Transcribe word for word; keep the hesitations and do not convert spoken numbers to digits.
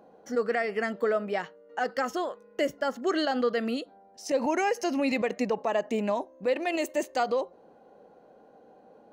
Lograr Gran Colombia. ¿Acaso te estás burlando de mí? Seguro esto es muy divertido para ti, ¿no? ¿Verme en este estado?